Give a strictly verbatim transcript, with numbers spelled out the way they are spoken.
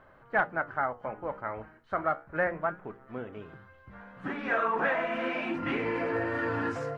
จากนักข่าวของพวกเขาสำหรับแรงวันพุธมื้อนี้